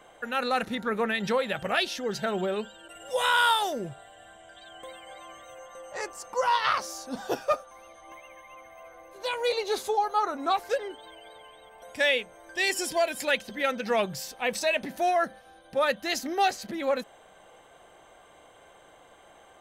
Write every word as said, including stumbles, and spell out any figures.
Not a lot of people are going to enjoy that, but I sure as hell will. Whoa! It's grass! Did that really just form out of nothing? Okay, this is what it's like to be on the drugs. I've said it before, but this must be what it-